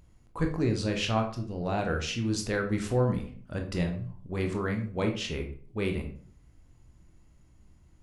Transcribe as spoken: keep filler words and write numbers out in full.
Quickly as I shot to the ladder, she was there before me, a dim, wavering white shape, waiting.